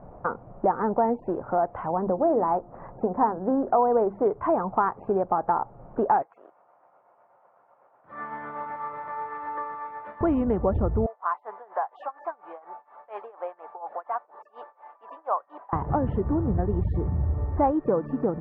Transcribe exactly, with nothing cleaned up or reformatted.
两岸关系和台湾的未来，请看 V O A 卫视太阳花系列报道第二集。位于美国首都华盛顿的双橡园，被列为美国国家古迹，已经有一百二十多年的历史。在一九七九年